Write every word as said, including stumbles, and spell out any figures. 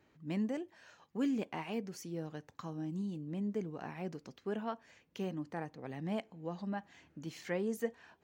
مندل، واللي أعادوا صياغة قوانين مندل وأعادوا تطويرها كانوا ثلاث علماء، وهما دي فريز